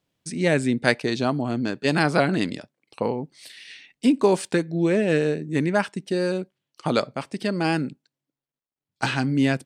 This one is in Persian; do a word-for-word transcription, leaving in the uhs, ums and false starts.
ای از این پکیج هم مهمه، به نظر نمیاد. خب این گفتگوه یعنی وقتی که حالا وقتی که من اهمیت